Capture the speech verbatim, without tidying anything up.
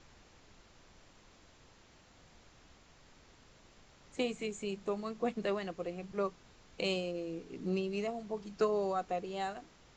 Sí, sí, sí, tomo en cuenta, bueno, por ejemplo, eh, mi vida es un poquito atareada,